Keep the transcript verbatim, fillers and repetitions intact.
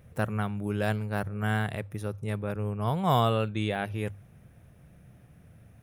sekitar enam bulan karena episodenya baru nongol di akhir